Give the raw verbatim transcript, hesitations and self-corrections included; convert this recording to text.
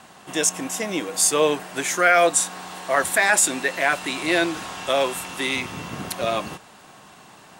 discontinuous. So the shrouds are fastened at the end of the um,